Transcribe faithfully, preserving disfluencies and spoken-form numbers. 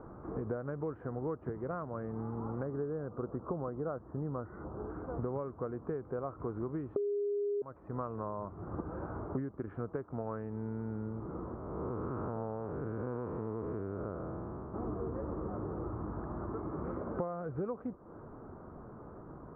in da je najboljše mogoče igramo in ne glede proti komu igrati, če nimaš dovolj kvalitete, lahko izgubiš maksimalno v jutrišnjo tekmo in pa zelo hit